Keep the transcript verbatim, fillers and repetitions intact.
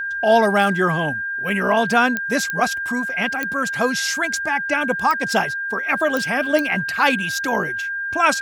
all around your home. When you're all done, this rust-proof anti-burst hose shrinks back down to pocket size for effortless handling and tidy storage. Plus,